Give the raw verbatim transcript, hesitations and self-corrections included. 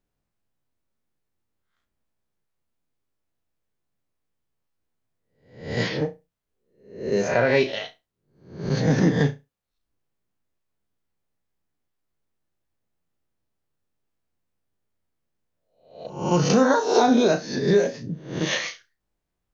Descarga y...